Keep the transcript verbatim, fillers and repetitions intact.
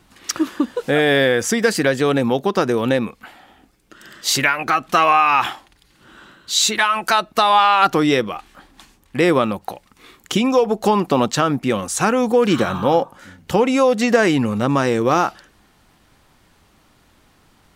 えー、吹田市ラジオネームおこたでおねむ。知らんかったわ知らんかったわといえば令和の子キングオブコントのチャンピオンサルゴリラのトリオ時代の名前は